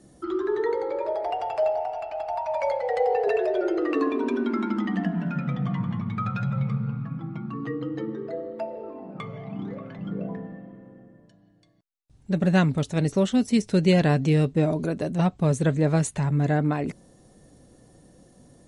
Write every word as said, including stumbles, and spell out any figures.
Dobar dan, poštovani slušalci iz studija Radio Beograda dva. Pozdravlja vas Tamara Malj.